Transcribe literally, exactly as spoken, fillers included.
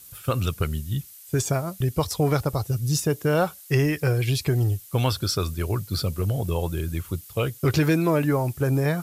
fin de l'après-midi. C'est ça. Les portes seront ouvertes à partir de dix-sept heures et euh, jusqu'à minuit. Comment est-ce que ça se déroule tout simplement en dehors des, des food trucks? Donc l'événement a lieu en plein air.